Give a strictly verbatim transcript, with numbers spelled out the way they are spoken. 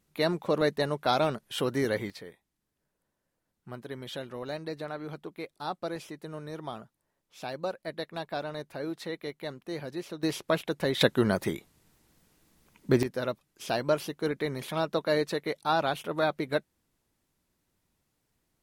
કેમ ખોરવાય તેનું કારણ શોધી રહી છે. મંત્રી મિશેલ રોલેન્ડે જણાવ્યું હતું કે આ પરિસ્થિતિનું નિર્માણ સાયબર એટેકના કારણે થયું છે કે કેમ તે હજી સુધી સ્પષ્ટ થઈ શક્યું નથી. બીજી તરફ સાયબર સિક્યુરિટી નિષ્ણાતો કહે છે કે આ રાષ્ટ્રવ્યાપી ઘટ